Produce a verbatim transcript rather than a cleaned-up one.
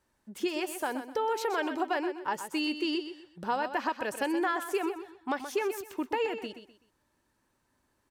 ध्ये सन्तोषमनुभवन् अस्तीति भवतः प्रसन्नास्यं मह्यं स्फुटयति।